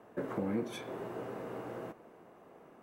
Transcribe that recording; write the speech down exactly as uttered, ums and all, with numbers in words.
point